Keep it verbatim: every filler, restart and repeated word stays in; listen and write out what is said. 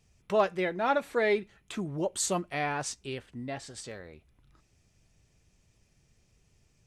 but they're not afraid to whoop some ass if necessary.